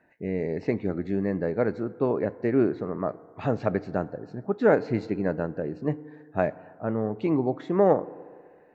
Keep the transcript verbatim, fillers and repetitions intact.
えー、せんきゅうひゃくじゅうねんだいからずっとやってる、その、まあ、反差別団体ですね。こっちは政治的な団体ですね。はい。あの、キング牧師も、